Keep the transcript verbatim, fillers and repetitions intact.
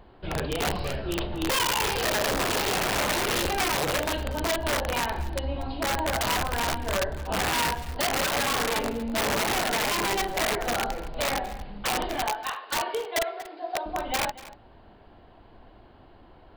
Yes, we, we when, when I go down, does he want you to have her arm around her? Uh, there. I, I didn't notice this until someone pointed out.